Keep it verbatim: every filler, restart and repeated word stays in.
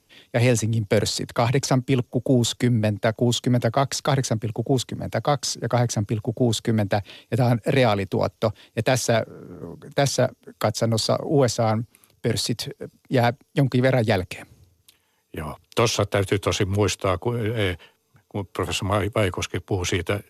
ja Helsingin pörssit kahdeksan pilkku kuusikymmentä, kuusikymmentäkaksi, kahdeksan pilkku kuusikymmentäkaksi ja kahdeksan pilkku kuusikymmentä ja tämä on reaalituotto. Ja tässä, tässä katsannossa U S A:n pörssit jää jonkin verran jälkeen. Joo, tuossa täytyy tosi muistaa, kun, kun professori Vaikoski puhui siitä